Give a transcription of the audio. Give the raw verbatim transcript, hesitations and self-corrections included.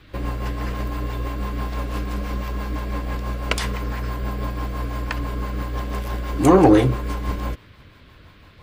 Normally,